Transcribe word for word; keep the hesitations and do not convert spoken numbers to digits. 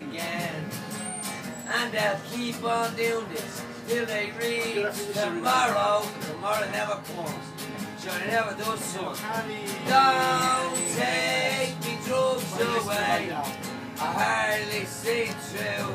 again. And they'll keep on doing this till they reach tomorrow. Tomorrow never comes. Sure, it never does, son. Don't take me drugs away. I hardly see through.